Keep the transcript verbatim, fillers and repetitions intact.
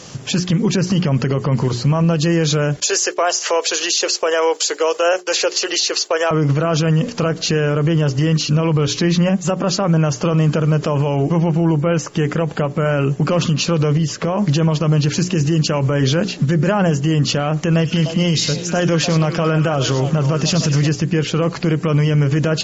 wszystkim uczestnikom tego konkursu. Mam nadzieję, że wszyscy Państwo przeżyliście wspaniałą przygodę, doświadczyliście wspaniałych wrażeń w trakcie robienia zdjęć na Lubelszczyźnie. Zapraszamy na stronę internetową w w w kropka lubelskie kropka p l ukośnik środowisko, gdzie można będzie wszystkie zdjęcia obejrzeć. Wybrane zdjęcia, te najpiękniejsze, znajdą się na kalendarzu na dwa tysiące dwudziesty pierwszy rok, który planujemy wydać